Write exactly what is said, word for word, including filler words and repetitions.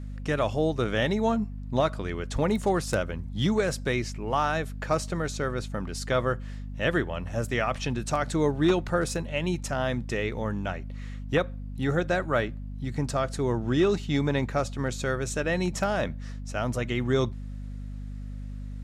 get a hold of anyone? Luckily, with twenty-four seven U S-based live customer service from Discover, everyone has the option to talk to a real person anytime, day or night. Yep, you heard that right. You can talk to a real human in customer service at any time. Sounds like a real